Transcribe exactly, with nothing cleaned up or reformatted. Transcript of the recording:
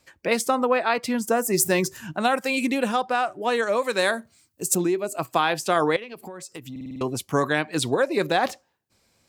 based on the way iTunes does these things. Another thing you can do to help out while you're over there is to leave us a five-star rating. Of course, if you feel this program is worthy of that,